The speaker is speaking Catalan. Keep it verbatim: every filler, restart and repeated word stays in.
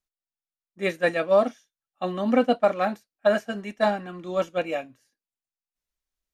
Des de llavors, el nombre de parlants ha descendit en ambdues variants.